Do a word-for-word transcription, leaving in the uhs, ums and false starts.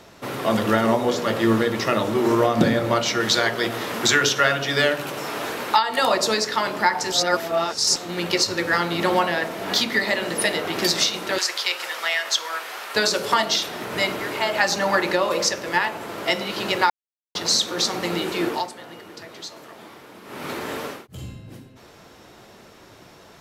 on the ground, almost like you were maybe trying to lure Ronda in. I'm not sure exactly. Was there a strategy there? Uh, no, it's always common practice for us. When we get to the ground, you don't want to keep your head undefended, because if she throws a kick and it lands, or throws a punch, then your head has nowhere to go except the mat, and then you can get knocked just for something that you do ultimately can protect yourself from.